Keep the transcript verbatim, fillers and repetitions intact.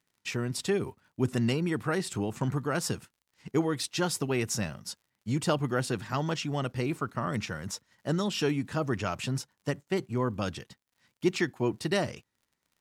insurance too, with the Name Your Price tool from Progressive. It works just the way it sounds. You tell Progressive how much you want to pay for car insurance, and they'll show you coverage options that fit your budget. Get your quote today